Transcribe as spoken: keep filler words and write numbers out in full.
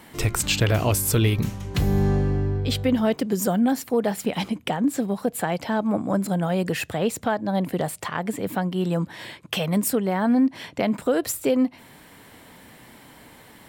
Textstelle auszulegen. Ich bin heute besonders froh, dass wir eine ganze Woche Zeit haben, um unsere neue Gesprächspartnerin für das Tagesevangelium kennenzulernen. Denn Pröbstin